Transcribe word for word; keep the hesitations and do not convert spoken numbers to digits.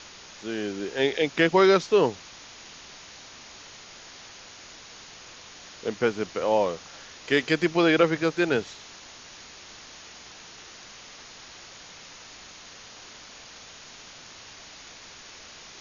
Sí, sí. ¿En, en qué juegas tú? En P S P. Oh. ¿Qué, qué tipo de gráficas tienes?